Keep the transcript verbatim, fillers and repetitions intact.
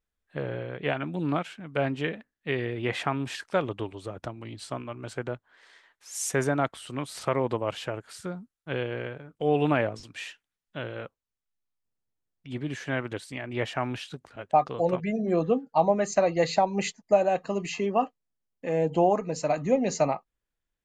Eee, yani bunlar bence eee, yaşanmışlıklarla dolu zaten bu insanlar. Mesela Sezen Aksu'nun Sarı Odalar şarkısı eee, oğluna yazmış eee, gibi düşünebilirsin. Yani yaşanmışlıkla Bak da onu tam. bilmiyordum ama mesela yaşanmışlıkla alakalı bir şey var. Ee, doğru mesela diyorum ya sana